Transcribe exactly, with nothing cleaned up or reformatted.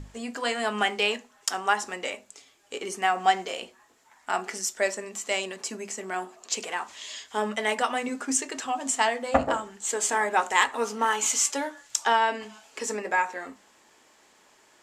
the ukulele on Monday, um, last Monday. It is now Monday, um, because it's President's Day, you know, two weeks in a row. Check it out. Um, and I got my new acoustic guitar on Saturday, um, so sorry about that. That was my sister, um, because I'm in the bathroom.